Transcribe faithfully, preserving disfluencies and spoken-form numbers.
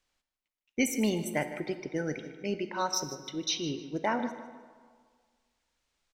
This means that predictability may be possible to achieve without a